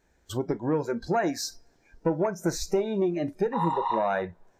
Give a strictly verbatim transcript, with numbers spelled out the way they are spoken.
with the grills in place, but once the staining and finish is applied,